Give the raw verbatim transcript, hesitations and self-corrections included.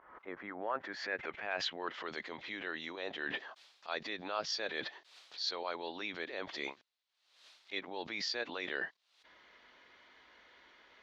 If you want to set the password for the computer you entered, I did not set it, so I will leave it empty. It will be set later.